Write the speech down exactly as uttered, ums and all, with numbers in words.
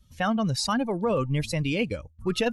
found on the side of a road near San Diego, which